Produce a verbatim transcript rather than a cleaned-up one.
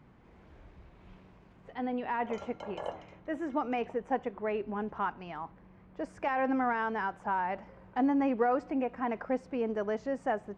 And then you add your chickpeas. This is what makes it such a great one-pot meal. Just scatter them around the outside. And then they roast and get kind of crispy and delicious as the